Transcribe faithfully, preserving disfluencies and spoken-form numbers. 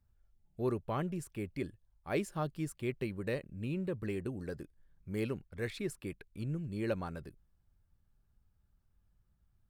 ஒரு Pandi ஸ்கேட்டில் ice hockey ஸ்கேட்டை விட நீண்ட பிளேடு உள்ளது, மேலும் ரஷ்ய ஸ்கேட் இன்னும் நீளமானது.